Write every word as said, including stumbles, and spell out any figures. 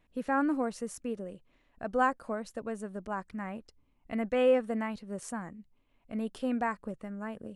He found the horses speedily, a black horse that was of the Black Knight, and a bay of the Knight of the Sun, and he came back with them lightly.